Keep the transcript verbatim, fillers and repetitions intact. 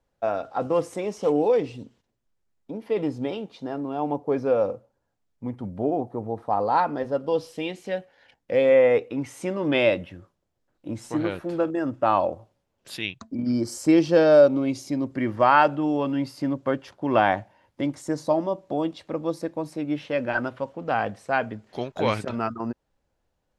a, a docência hoje, infelizmente, né, não é uma coisa muito boa que eu vou falar, mas a docência é ensino médio, ensino Correto. fundamental, Sim. e seja no ensino privado ou no ensino particular, tem que ser só uma ponte para você conseguir chegar na faculdade, sabe? A Concordo. lecionar na